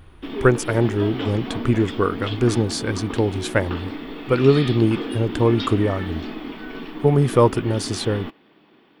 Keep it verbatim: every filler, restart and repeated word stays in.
Prince Andrew went to Petersburg on business, as he told his family, but really to meet Anatoly Kuryagin, whom he felt it necessary